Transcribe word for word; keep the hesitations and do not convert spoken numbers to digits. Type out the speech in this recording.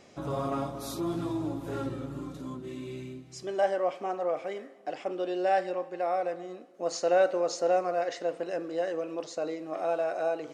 بسم الله الرحمن الرحيم الحمد لله رب العالمين والصلاة والسلام على أشرف الأنبياء والمرسلين وعلى آله